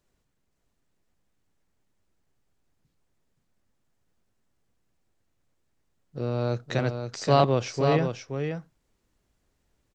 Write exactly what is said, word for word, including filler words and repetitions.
آه كانت آه كانت صعبة صعبة شوية. شوية.